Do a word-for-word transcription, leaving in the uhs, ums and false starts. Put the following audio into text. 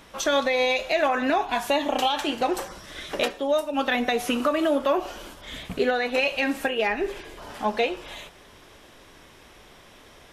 del horno hace ratito, estuvo como treinta y cinco minutos y lo dejé enfriar, ok.